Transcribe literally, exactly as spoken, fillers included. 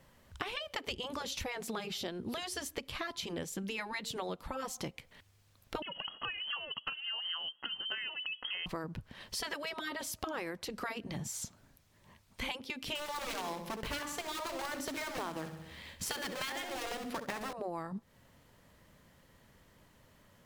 I hate that the English translation loses the catchiness of the original acrostic, but verb, so that we might aspire to greatness. Thank you, King Royal, for passing on the words of your mother, so that men and women forevermore